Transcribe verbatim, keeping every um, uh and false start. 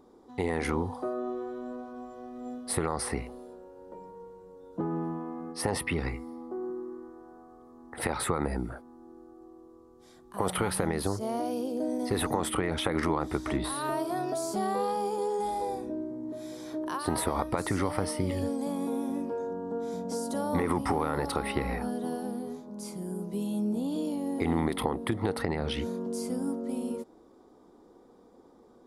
Et un jour, se lancer, s'inspirer, faire soi-même. Construire sa maison, c'est se construire chaque jour un peu plus. Ce ne sera pas toujours facile, mais vous pourrez en être fiers. Et nous mettrons toute notre énergie